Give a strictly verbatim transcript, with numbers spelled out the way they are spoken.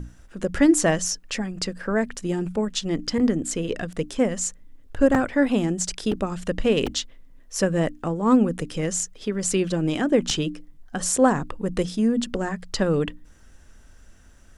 The princess, trying to correct the unfortunate tendency of the kiss, put out her hands to keep off the page, so that, along with the kiss, he received on the other cheek a slap with the huge black toad.